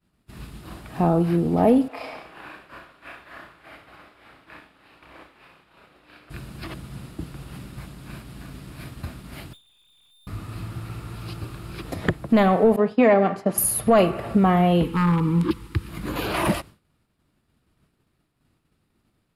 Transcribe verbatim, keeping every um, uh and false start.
how you like. Now over here I want to swipe my um,